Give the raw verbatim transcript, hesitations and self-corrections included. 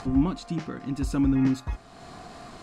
much deeper into some of the most